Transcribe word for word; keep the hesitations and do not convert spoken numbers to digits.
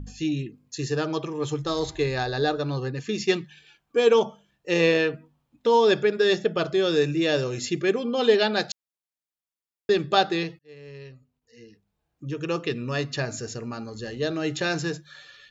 si, si se dan otros resultados que a la larga nos beneficien, pero eh, todo depende de este partido del día de hoy. Si Perú no le gana de empate, eh, eh, yo creo que no hay chances, hermanos, ya, ya no hay chances.